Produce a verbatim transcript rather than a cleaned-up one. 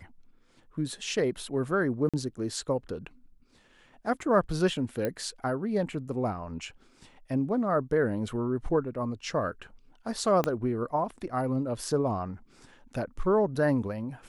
whose shapes were very whimsically sculpted. After our position fix, I re-entered the lounge, and when our bearings were reported on the chart, I saw that we were off the island of Ceylon, that pearl-dangling,